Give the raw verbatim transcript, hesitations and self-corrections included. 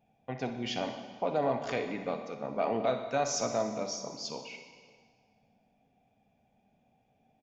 سمت گوشم خودمم خیلی داد زدم و اونقدر دست زدم دستم سر شد.